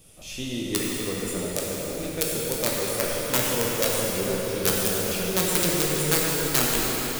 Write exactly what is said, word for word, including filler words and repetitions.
și direcțiilor de sănătate publică se pot adresa și conștiilor de asigurări și de asigurări. Și din absolut